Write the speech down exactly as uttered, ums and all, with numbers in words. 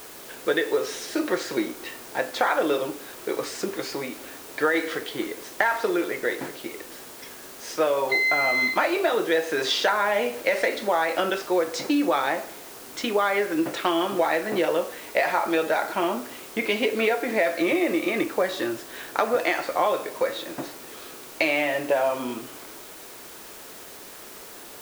But it was super sweet. I tried a little, but it was super sweet. Great for kids. Absolutely great for kids. So um, my email address is shy, S H Y underscore T Y. T Y is in Tom, Y is in yellow, at hotmail dot com. You can hit me up if you have any, any questions. I will answer all of your questions. And um,